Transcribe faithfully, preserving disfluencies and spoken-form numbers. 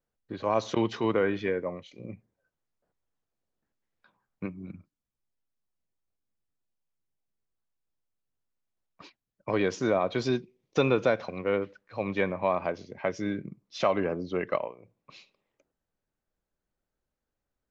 比如说它输出的一些东西。嗯，哦，也是啊，就是真的在同个空间的话，还是还是效率还是最高的。